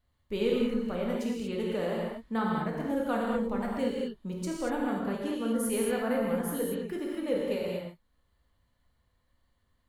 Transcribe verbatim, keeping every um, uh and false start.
பேருந்தின் பயணச்சீட்டு எடுக்க நாம் நடத்துனருக்கு அனுப்பும் பணத்தில் மிச்ச பணம் நம் கையில் வந்து சேர்ற வரை மனசுல திக்கு திக்குன்னு இருக்கே.